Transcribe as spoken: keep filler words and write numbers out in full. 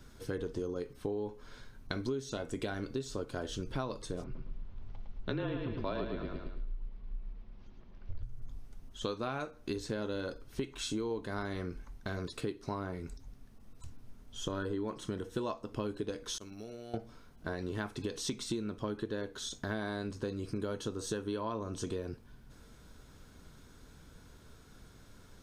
Defeated the Elite Four, and Blue saved the game at this location, Pallet Town. And now you can play it again. So that is how to fix your game and keep playing. So he wants me to fill up the Pokédex some more, and you have to get sixty in the Pokédex, and then you can go to the Sevi Islands again.